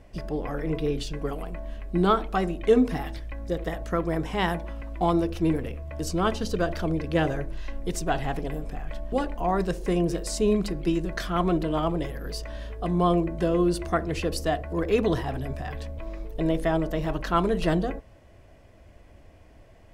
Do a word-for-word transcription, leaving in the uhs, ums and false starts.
people are engaged and growing, not by the impact that that program had on the community. It's not just about coming together, it's about having an impact. What are the things that seem to be the common denominators among those partnerships that were able to have an impact? And they found that they have a common agenda.